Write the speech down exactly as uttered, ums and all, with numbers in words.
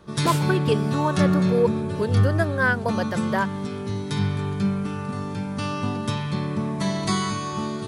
ꯃꯈꯣꯏꯒꯤ ꯂꯣꯟ ꯑꯗꯨꯕꯨ ꯍꯨꯟꯗꯨꯅ ꯉꯥꯡꯕ ꯃꯇꯝꯗ